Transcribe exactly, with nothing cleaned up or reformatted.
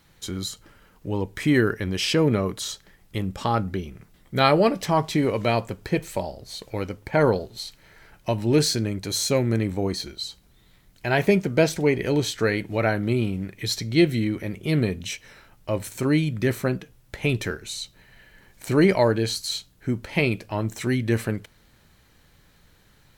will appear in the show notes in Podbean. Now, I want to talk to you about the pitfalls or the perils of listening to so many voices. And I think the best way to illustrate what I mean is to give you an image of three different painters, three artists who paint on three different.